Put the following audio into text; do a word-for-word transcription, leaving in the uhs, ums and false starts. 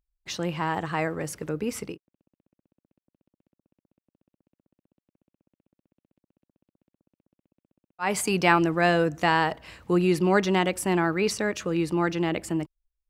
actually had a higher risk of obesity. I see down the road that we'll use more genetics in our research, we'll use more genetics in the